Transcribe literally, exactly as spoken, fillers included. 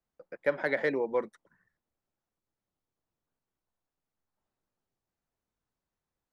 كام حاجة حلوة برضه.